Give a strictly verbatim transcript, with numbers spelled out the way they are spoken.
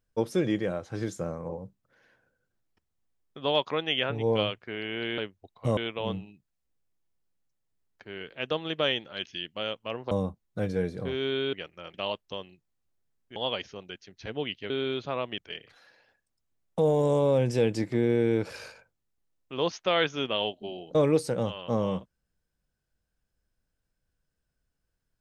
없을 일이야, 사실상. 어, 너가 그런 얘기 하니까 뭐, 그 보컬 어, 음, 그런 그 애덤 리바인 알지? 마, 마룬 파이브 어, 알지, 알지, 어. 그 기억이 안 나. 나왔던 영화가 있었는데 지금 제목이 기억 그 사람이 돼. 어, 알지, 알지, 그, 로스타즈 나오고 어, 로스, 어, 어, 어, 어.